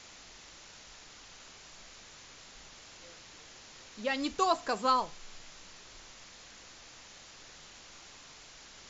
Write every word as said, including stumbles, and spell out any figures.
Я не то сказал!